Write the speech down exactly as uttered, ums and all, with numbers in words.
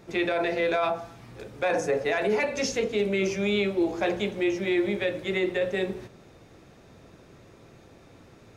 تێدا نەهێلا بەرزەکە ینی هەر تشتێکی مێژووی و خەلکی مێژوویەوی بەدگیرێت دەتن